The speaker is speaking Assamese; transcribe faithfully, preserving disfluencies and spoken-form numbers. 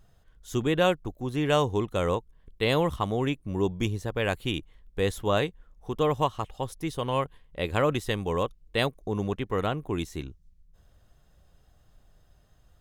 ছুবেদাৰ টুকোজী ৰাও হোলকাৰক তেওঁৰ সামৰিক মুৰব্বী হিচাপে ৰাখি পেশ্বৱাই সোতৰশ সাতষষ্ঠি চনৰ এঘাৰ ডিচেম্বৰত তেওঁক অনুমতি প্ৰদান কৰিছিল।